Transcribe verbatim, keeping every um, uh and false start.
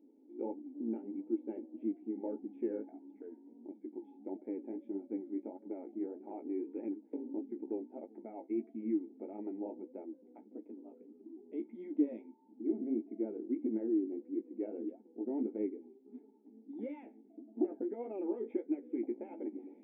still ninety percent G P U market share. That's true. Most people just don't pay attention to the things we talk about here at Hot News, and most people don't talk about A P Us, but I'm in love with them. I freaking love it. A P U gang. You and me together, we could marry an A P U together. Yeah. We're going to Vegas. Yes! We're going on a road trip next week. It's happening.